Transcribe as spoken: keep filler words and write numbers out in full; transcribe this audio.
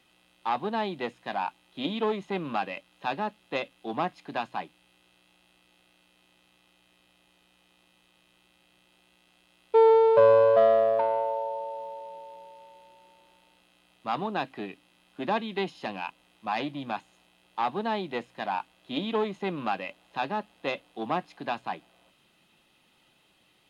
危ないですから黄色い線まで下がってお待ちください。まもなく下り列車が参ります。危ないですから黄色い線まで下がってお待ちください。